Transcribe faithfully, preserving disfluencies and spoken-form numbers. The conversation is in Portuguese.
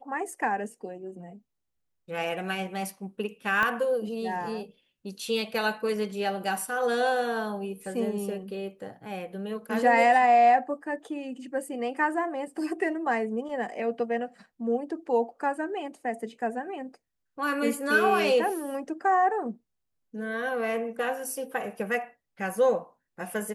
mais caras as coisas, né? Já era mais, mais complicado Já. e, e, e tinha aquela coisa de alugar salão e fazer não sei o Sim. que. Tá. É, do meu caso Já ainda era a tinha. época que, que, tipo assim, nem casamento tava tendo mais. Menina, eu tô vendo muito pouco casamento, festa de casamento. Ué, mas não, Porque é. tá muito caro. Não, é no caso assim, fa- que vai, casou, vai fazer